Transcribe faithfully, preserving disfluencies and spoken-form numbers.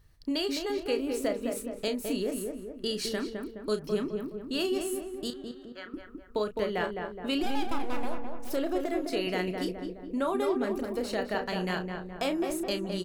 national career service NCS, ఈ శ్రమ్, ఉద్యమ్, ఏఎస్ఈఈఎం పోర్టళ్ల విలీనీకరణను సులభతరం చేయడానికి నోడల్ మంత్రిత్వ శాఖ అయిన ఎంఎస్ఎంఈ